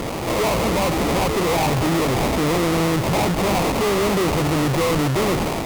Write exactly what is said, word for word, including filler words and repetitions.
Welcome back to Talking Live, the podcasting members of the Majority Business.